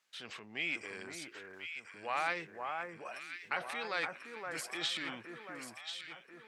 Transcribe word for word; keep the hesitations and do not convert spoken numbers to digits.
For me is why why I feel like this issue